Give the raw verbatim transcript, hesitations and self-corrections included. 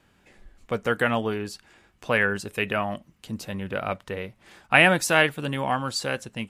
but they're going to lose players if they don't continue to update. I am excited for the new armor sets. I think